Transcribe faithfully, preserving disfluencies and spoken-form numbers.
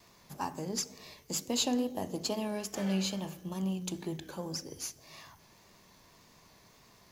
of others, especially by the generous donation of money to good causes.